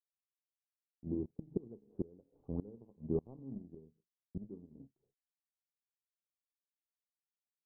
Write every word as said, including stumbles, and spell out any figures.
Les sculptures actuelles sont l'œuvre de Ramon Millet puis Dominique.